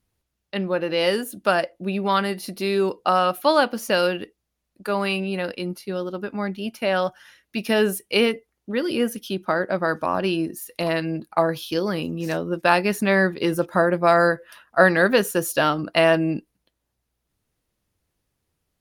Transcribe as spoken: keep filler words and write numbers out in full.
and what it is, but we wanted to do a full episode going, you know, into a little bit more detail because it really is a key part of our bodies and our healing. You know, the vagus nerve is a part of our, our nervous system, and